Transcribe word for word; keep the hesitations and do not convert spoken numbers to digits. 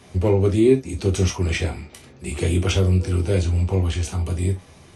Un poble petit i tots ens coneixem. I que hagi passat un tiroteig amb un poble així tan petit